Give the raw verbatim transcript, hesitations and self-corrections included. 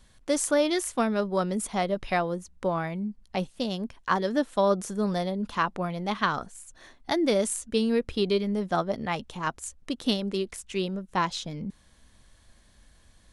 This latest form of woman's head apparel was born, I think, out of the folds of the linen cap worn in the house, and this, being repeated in the velvet nightcaps, became the extreme of fashion.